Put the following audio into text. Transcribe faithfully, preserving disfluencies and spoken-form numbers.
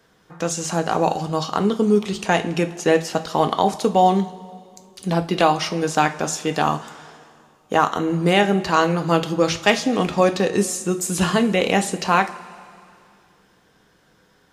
dass es halt aber auch noch andere Möglichkeiten gibt, Selbstvertrauen aufzubauen. Und habt ihr da auch schon gesagt, dass wir da ja an mehreren Tagen nochmal drüber sprechen. Und heute ist sozusagen der erste Tag.